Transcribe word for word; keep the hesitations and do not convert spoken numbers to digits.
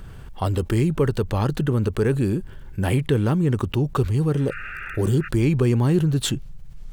அந்த பேய் படத்த பார்த்துட்டு வந்த பிறகு நைட்டெல்லாம் எனக்கு தூக்கமே வரல, ஒரே பேய் பயமா இருந்துச்சு.